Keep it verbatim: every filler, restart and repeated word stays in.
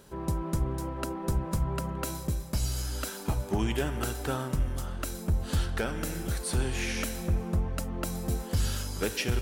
A půjdeme tam, kam chceš. Večer